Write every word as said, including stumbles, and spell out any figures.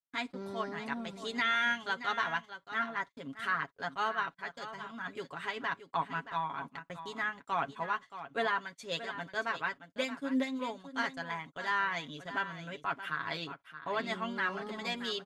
ให้ทุกคนอะกลับไปที่นั่งแล้วก็แบบว่านั่งรัดเข็มขัดแล้วก็แบบถ้าเกิดใช้ห้องน้ำอยู่ก็ให้แบบออกมาก่อนกลับไปที่นั่งก่อนเพราะว่าเวลามันเช็คอะมันก็แบบว่าเด้งขึ้นเด้งลงมันก็อาจจะแรงก็ได้อย่างงี้ใช่ป่ะมันไม่ปลอดภัยเพราะว่าในห้องน้ำมันก็ไม่ได้มี